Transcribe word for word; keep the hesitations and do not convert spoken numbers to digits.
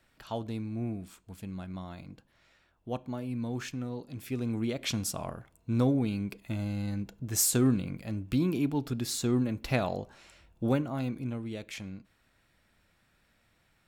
how they move within my mind, what my emotional and feeling reactions are, knowing and discerning and being able to discern and tell when I am in a reaction.